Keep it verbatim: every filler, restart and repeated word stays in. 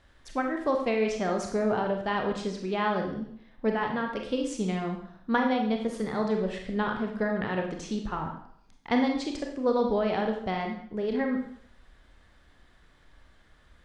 Wonderful fairy tales grow out of that which is reality. Were that not the case, you know, my magnificent elderbush could not have grown out of the teapot. And then she took the little boy out of bed, laid her